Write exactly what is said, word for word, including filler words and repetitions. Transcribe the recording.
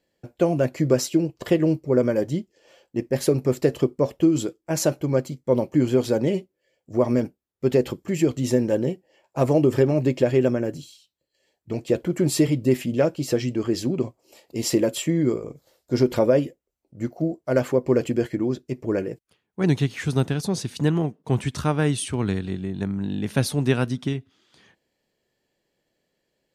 temps d'incubation très long pour la maladie. Les personnes peuvent être porteuses asymptomatiques pendant plusieurs années, voire même peut-être plusieurs dizaines d'années, avant de vraiment déclarer la maladie. Donc il y a toute une série de défis là qu'il s'agit de résoudre, et c'est là-dessus euh, que je travaille, du coup, à la fois pour la tuberculose et pour la lèpre. Oui, donc il y a quelque chose d'intéressant, c'est finalement quand tu travailles sur les, les, les, les façons d'éradiquer